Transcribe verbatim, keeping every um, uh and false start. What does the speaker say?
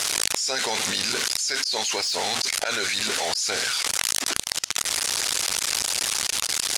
cinquante mille sept cent soixante à Neuville-en-Cer.